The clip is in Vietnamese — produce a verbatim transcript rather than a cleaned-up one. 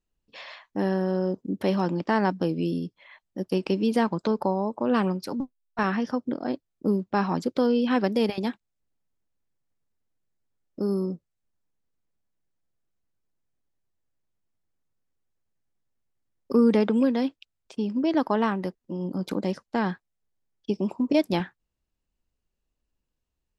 Ờ, phải hỏi người ta là bởi vì cái cái visa của tôi có có làm bằng chỗ bà hay không nữa ấy. Ừ, bà hỏi giúp tôi hai vấn đề này nhá. Ừ. Ừ đấy đúng rồi đấy. Thì không biết là có làm được ừ, ở chỗ đấy không ta? Thì cũng không biết nhỉ.